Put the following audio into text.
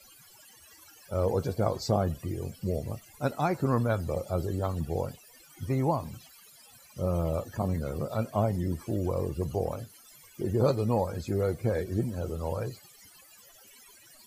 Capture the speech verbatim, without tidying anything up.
uh, or just outside Deal, warmer. And I can remember as a young boy V ones uh, coming over, and I knew full well as a boy, if you heard the noise, you're okay. If you didn't hear the noise,